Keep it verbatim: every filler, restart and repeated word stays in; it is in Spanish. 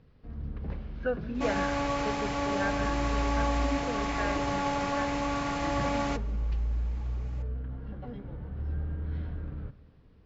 Sofía, desesperada, a punto de caer en el hospital.